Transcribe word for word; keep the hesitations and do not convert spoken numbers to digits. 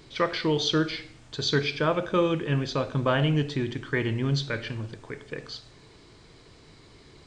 structural search to search Java code, and we saw combining the two to create a new inspection with a quick fix.